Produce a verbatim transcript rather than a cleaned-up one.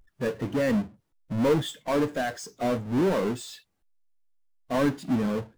that, again, most artifacts of wars aren't, you know,